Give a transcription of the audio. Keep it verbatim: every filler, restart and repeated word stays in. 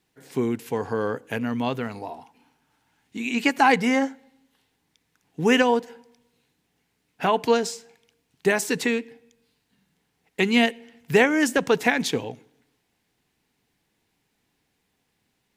food for her and her mother-in-law. You, you get the idea? Widowed, helpless, destitute. And yet there is the potential